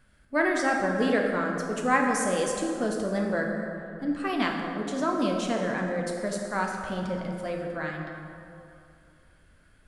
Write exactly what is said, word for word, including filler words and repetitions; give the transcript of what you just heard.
Runners-up are Liederkranz, which rivals say is too close to Limburger, and Pineapple, which is only a cheddar under its crisscrossed, painted, and flavored rind.